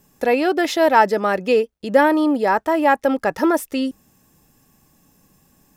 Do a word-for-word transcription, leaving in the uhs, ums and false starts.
त्रयोदश राजमार्गे इदानीं यातायातं कथम् अस्ति?